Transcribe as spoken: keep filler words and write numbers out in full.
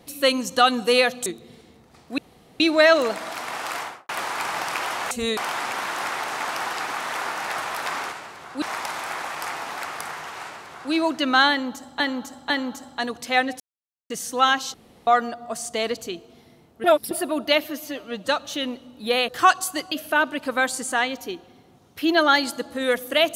things done there too. We, we will to we, we will demand and and an alternative to slash burn austerity. Responsible deficit reduction, yeah. Cuts that the fabric of our society, penalise the poor, threaten